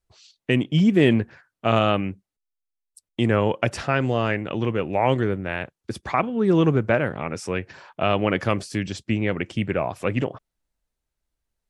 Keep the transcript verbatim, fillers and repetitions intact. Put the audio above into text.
And even, um, you know, a timeline a little bit longer than that, it's probably a little bit better, honestly, uh, when it comes to just being able to keep it off. Like, you don't